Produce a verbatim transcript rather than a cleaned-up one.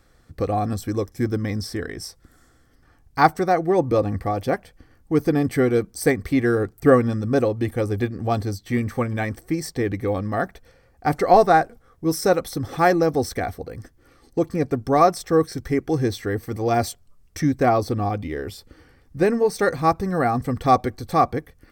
put on as we look through the main series. After that world-building project, with an intro to Saint Peter thrown in the middle because they didn't want his June twenty-ninth feast day to go unmarked, after all that, we'll set up some high-level scaffolding, looking at the broad strokes of papal history for the last two thousand odd years. Then we'll start hopping around from topic to topic,